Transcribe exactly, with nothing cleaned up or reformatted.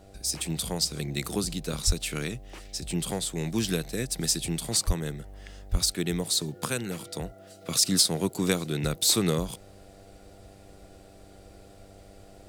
C'est une trance avec des grosses guitares saturées, c'est une trance où on bouge la tête, mais c'est une trance quand même, parce que les morceaux prennent leur temps, parce qu'ils sont recouverts de nappes sonores.